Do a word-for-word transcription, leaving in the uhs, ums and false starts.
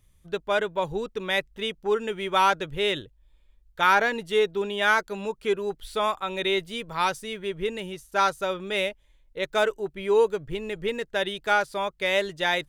एहि मुद्द पर बहुत मैत्रीपूर्ण विवाद भेल, कारण जे दुनियाक मुख्य रूपसँ अंग्रेजी भाषी विभिन्न हिस्सासभमे एकर उपयोग भिन्न भिन्न तरीकासँ कयल जायत छै।